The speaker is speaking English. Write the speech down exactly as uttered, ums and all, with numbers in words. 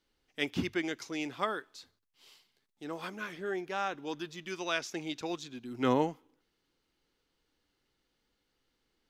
and keeping a clean heart. You know, I'm not hearing God. Well, did you do the last thing he told you to do? No.